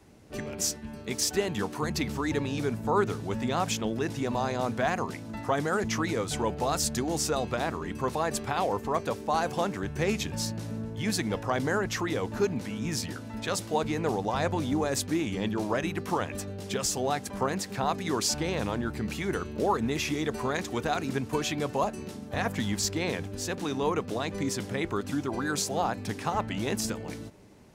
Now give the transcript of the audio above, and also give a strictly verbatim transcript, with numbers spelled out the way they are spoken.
documents. Extend your printing freedom even further with the optional lithium-ion battery. Primera Trio's robust dual-cell battery provides power for up to five hundred pages. Using the Primera Trio couldn't be easier. Just plug in the reliable U S B and you're ready to print. Just select Print, Copy, or Scan on your computer or initiate a print without even pushing a button. After you've scanned, simply load a blank piece of paper through the rear slot to copy instantly.